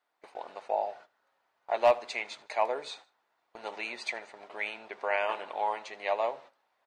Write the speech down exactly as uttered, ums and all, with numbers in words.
in the fall. I love the change in colors, when the leaves turn from green to brown and orange and yellow,